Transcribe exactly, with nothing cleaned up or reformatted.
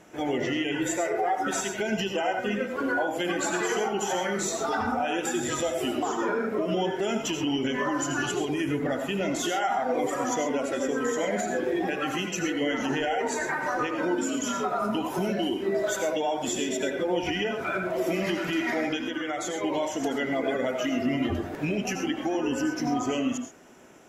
tecnologia e startups se candidatem a oferecer soluções a esses desafios. O montante do recurso disponível para financiar a construção dessas soluções é de vinte milhões de reais, recursos do Fundo Estadual de Ciência e Tecnologia, fundo que, com determinação do nosso governador Ratinho Júnior, multiplicou nos últimos anos